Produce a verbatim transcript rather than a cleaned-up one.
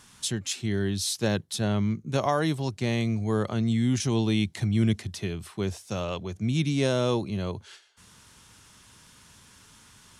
Research here is that um, the Our Evil Gang were unusually communicative with uh, with media, you know,